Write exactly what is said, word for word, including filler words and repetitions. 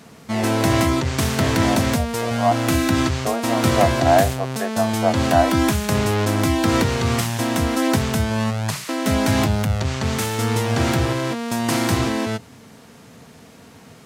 Dois anos atrás, ou três anos atrás.